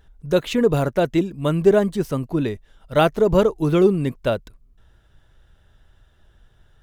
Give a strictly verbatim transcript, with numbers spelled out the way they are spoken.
दक्षिण भारतातील मंदिरांची संकुले रात्रभर उजळून निघतात.